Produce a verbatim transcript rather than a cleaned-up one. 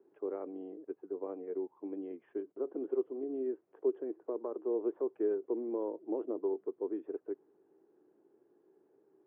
torami zdecydowanie ruch mniejszy. Zatem zrozumienie jest społeczeństwa bardzo wysokie, pomimo, można byłoby powiedzieć, restrykcji.